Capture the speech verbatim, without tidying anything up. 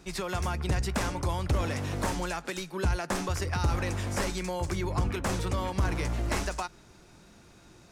Hizo la máquina, chequeamos controles. Como en la película, las tumbas se abren. Seguimos vivos aunque el pulso no marque. Esta pa